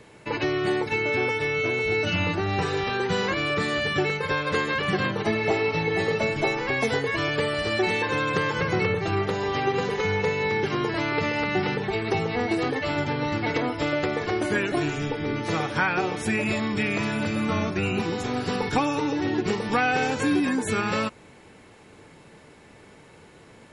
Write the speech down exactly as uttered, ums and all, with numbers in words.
In New Orleans, called the Rising Sun.